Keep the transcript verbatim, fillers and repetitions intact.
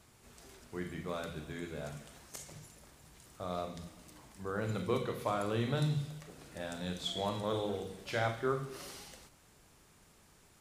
we'd be glad to do that. Um, we're in the book of Philemon, and it's one little chapter.